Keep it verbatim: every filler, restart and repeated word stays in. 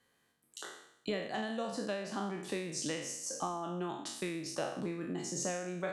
Yeah, and a lot of those one hundred foods lists are not foods that we would necessarily recommend